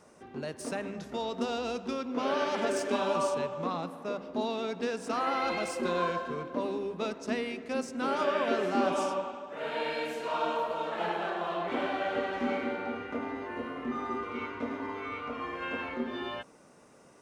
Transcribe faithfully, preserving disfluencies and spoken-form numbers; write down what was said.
Let's send for the good master, said Martha, or disaster could overtake us now, alas. Praise God forever, amen.